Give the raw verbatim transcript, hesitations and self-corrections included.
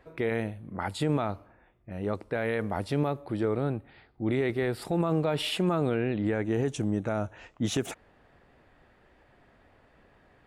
마지막 역다의 마지막 구절은 우리에게 소망과 희망을 이야기해 줍니다. 이십삼